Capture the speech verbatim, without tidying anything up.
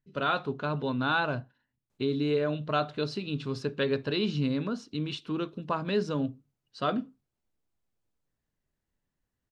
Prato, o carbonara, ele é um prato que é o seguinte, você pega três gemas e mistura com parmesão, sabe?